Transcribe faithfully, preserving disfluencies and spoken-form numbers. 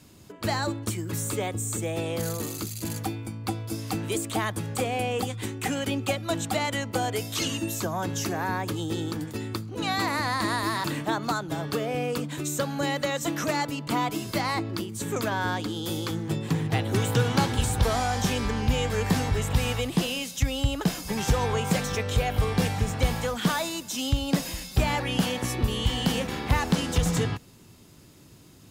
About to set sail. This kind of day couldn't get much better, but it keeps on trying. Yeah, I'm on my way. Somewhere there's a Krabby Patty that needs frying. And who's the lucky sponge in the mirror who is living his dream? Who's always extra careful with his dental hygiene? Gary, it's me, happy just to